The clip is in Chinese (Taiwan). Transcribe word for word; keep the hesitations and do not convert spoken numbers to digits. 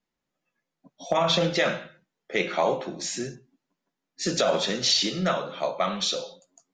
花生酱配烤吐司是早晨醒脑的好帮手。